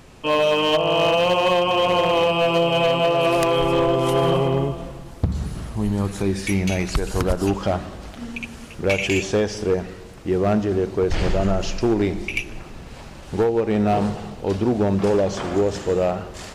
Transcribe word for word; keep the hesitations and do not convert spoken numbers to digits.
U ime Otca i Sina i Svetoga Duha, braćo i sestre, evanđelje koje smo danas čuli govori nam o drugom dolasku Gospoda